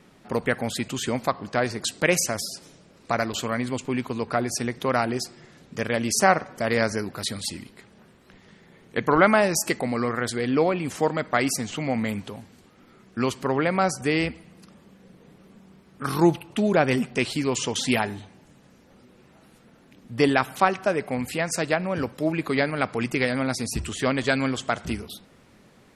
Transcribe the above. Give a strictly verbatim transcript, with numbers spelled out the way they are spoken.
propia Constitución facultades expresas para los organismos públicos locales electorales de realizar tareas de educación cívica. El problema es que, como lo reveló el informe País en su momento, los problemas de ruptura del tejido social, de la falta de confianza ya no en lo público, ya no en la política, ya no en las instituciones, ya no en los partidos,